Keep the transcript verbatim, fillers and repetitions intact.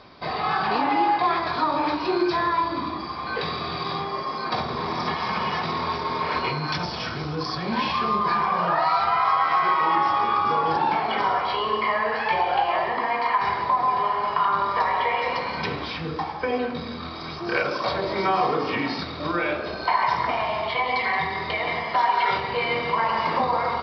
As technology spread.